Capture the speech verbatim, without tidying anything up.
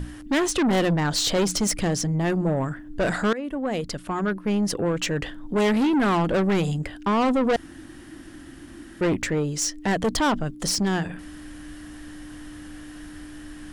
Master Meadow Mouse chased his cousin no more, but hurried away to Farmer Green's orchard, where he gnawed a ring all the way fruit trees at the top of the snow.